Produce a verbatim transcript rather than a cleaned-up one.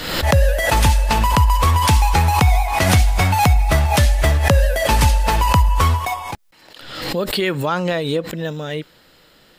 okay வாங்க எப்படி நம்ம